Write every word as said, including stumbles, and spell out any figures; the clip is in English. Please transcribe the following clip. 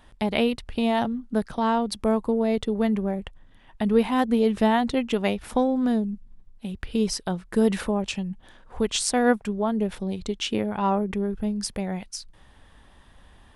At eight p m the clouds broke away to windward, and we had the advantage of a full moon, a piece of good fortune which served wonderfully to cheer our drooping spirits.